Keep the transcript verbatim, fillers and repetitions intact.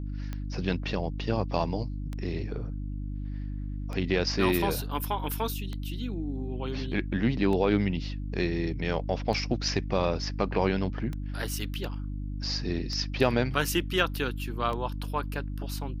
ça devient de pire en pire apparemment. Et euh, il est assez. En France, en, Fran- en France, tu dis, tu dis ou au Royaume-Uni? Lui, il est au Royaume-Uni. Et mais en, en France, je trouve que c'est pas, c'est pas glorieux non plus. Ah, c'est pire. C'est, c'est pire même. Bah, c'est pire. Tu, tu vas avoir trois à quatre pour cent de